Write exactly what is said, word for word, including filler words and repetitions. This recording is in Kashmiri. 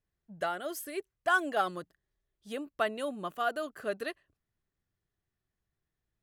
دانو سۭتۍ تنگ آمُت یم پننٮ۪و مفادَو خٲطرٕ